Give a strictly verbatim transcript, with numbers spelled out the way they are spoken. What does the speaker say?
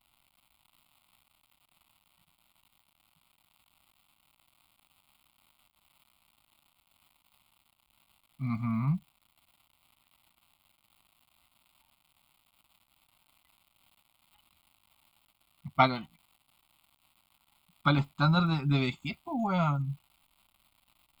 Ujú. Para, para el estándar de, de vejez, pues, weón.